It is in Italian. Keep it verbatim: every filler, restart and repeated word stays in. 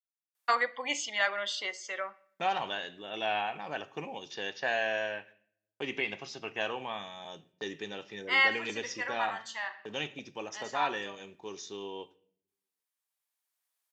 che pochissimi la conoscessero. No, no, beh, la, la, no, beh, la conosce, cioè, poi dipende, forse perché a Roma, cioè, dipende alla fine dalle, eh, dalle università. Perché a Roma non c'è. Noi qui tipo alla statale esatto. È un corso